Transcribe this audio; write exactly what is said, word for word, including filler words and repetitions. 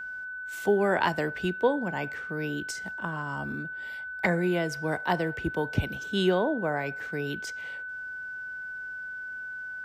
for other people, when I create um, areas where other people can heal, where I create